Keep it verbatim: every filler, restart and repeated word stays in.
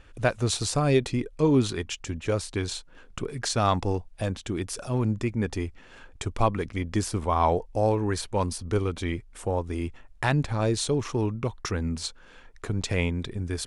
that the society owes it to justice, to example, and to its own dignity to publicly disavow all responsibility for the anti-social doctrines contained in this